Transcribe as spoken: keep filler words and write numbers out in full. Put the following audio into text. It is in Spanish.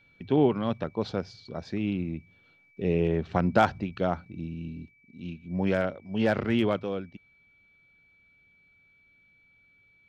Tour, ¿no? Estas cosas así eh, fantásticas y, y muy, a, muy arriba todo el tiempo.